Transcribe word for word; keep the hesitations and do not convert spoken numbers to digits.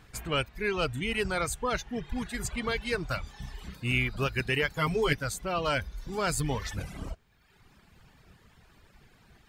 открыло двери нараспашку путинским агентам. И благодаря кому это стало возможным?